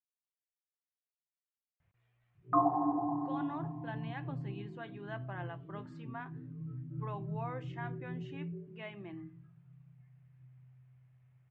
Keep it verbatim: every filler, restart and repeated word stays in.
Conor planea conseguir su ayuda para la próxima Pro World Championship Games.